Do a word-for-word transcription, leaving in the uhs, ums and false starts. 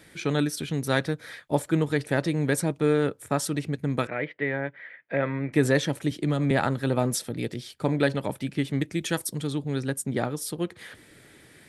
journalistischen Seite oft genug rechtfertigen. Weshalb befasst du dich mit 'nem Bereich, der, ähm, gesellschaftlich immer mehr an Relevanz verliert? Ich komme gleich noch auf die Kirchenmitgliedschaftsuntersuchung des letzten Jahres zurück.